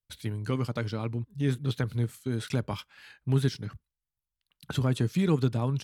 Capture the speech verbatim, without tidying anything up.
streamingowych, a także album jest dostępny w sklepach muzycznych. Słuchajcie, Fear of the Down,